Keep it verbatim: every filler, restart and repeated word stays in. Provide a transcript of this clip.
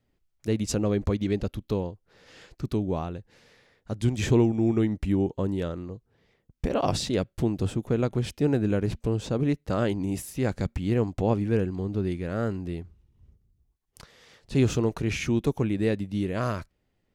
Dai diciannove in poi diventa tutto, tutto uguale. Aggiungi solo un uno in più ogni anno. Però sì, appunto, su quella questione della responsabilità inizi a capire un po', a vivere il mondo dei grandi. Cioè io sono cresciuto con l'idea di dire, ah,